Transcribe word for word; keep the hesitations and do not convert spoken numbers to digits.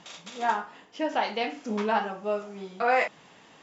ya she was like damn dulan above me